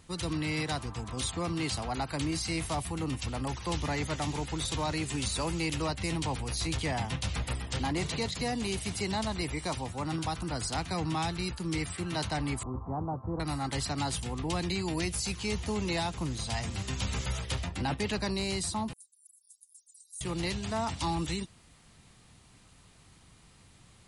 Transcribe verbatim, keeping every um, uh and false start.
Fody amin'ny Radio Don Bosco amin'izao alakamisy fahafolo ny volana oktobra efatra amby roapolo sy roa arivo izao ny lohatenim-baovaontsika. Nanetriketrika ny fitsenana leveka vaovaona ny Batondrazaka omaly tomefy olona tany Vodiala toerana nandraisana azy voalohany hoe tsiketo ny akon'izay. Napetraka ny centre Henri